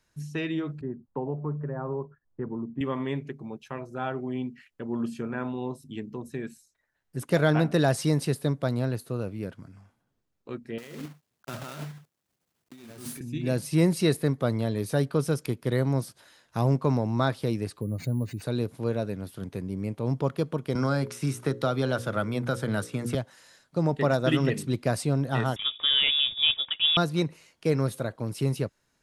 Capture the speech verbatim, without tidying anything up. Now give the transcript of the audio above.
serio que todo fue creado evolutivamente como Charles Darwin, evolucionamos y entonces... Es que realmente ah, la ciencia está en pañales todavía, hermano. Ok, ajá. Sí. La ciencia está en pañales. Hay cosas que creemos aún como magia y desconocemos y sale fuera de nuestro entendimiento. ¿Aún por qué? Porque no existe todavía las herramientas en la ciencia como que para expliquen. Dar una explicación. Ajá. Más bien que nuestra conciencia